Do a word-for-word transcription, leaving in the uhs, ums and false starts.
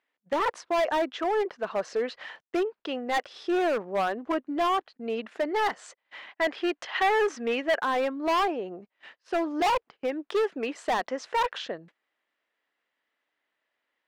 That's why I joined the hussars, thinking that here one would not need finesse, and he tells me that I am lying, so let him give me satisfaction."